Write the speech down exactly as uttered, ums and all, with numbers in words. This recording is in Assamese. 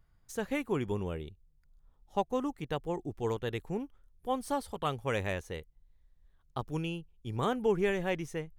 বিশ্বাসেই কৰিব নোৱাৰি! সকলো কিতাপৰ ওপৰতে দেখোন পঞ্চাছ শতাংশ ৰেহাই আছে। আপুনি ইমান বঢ়িয়া ৰেহাই দিছে।